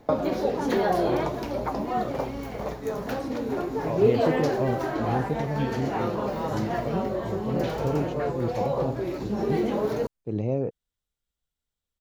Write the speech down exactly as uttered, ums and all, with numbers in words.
اللي هي